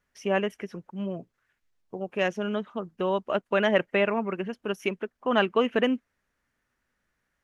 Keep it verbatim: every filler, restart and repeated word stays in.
sociales que son como, como que hacen unos hot dogs, pueden hacer perro, hamburguesas, pero siempre con algo diferente.